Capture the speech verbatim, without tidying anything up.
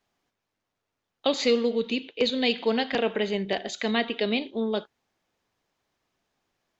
El seu logotip és una icona que representa esquemàticament un lector.